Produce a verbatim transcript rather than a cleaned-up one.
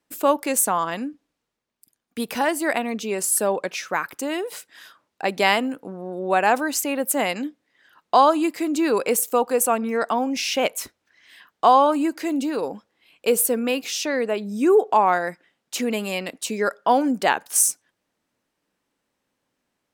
focus on, because your energy is so attractive, again, whatever state it's in, all you can do is focus on your own shit. All you can do is to make sure that you are tuning in to your own depths.